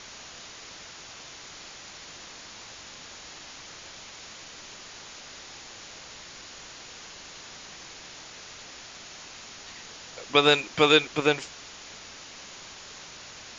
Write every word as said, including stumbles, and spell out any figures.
But then, but then, but then,